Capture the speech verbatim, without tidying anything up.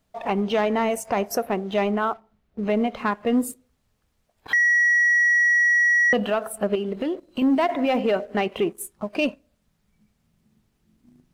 Angina is types of angina. When it happens, the drugs available. In that we are here, nitrates. Okay.